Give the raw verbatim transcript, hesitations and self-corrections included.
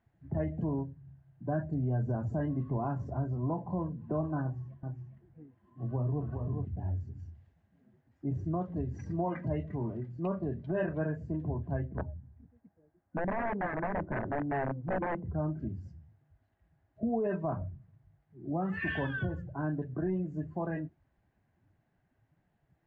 title that he has assigned to us as local donors of Buaru Diocese. It's not a small title. It's not a very, very simple title. But now in America, in G eight countries, whoever wants to contest and brings the foreign